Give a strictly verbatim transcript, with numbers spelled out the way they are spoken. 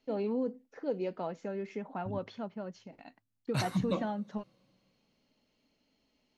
有一幕特别搞笑，就是还我嗯票票权，就把秋香从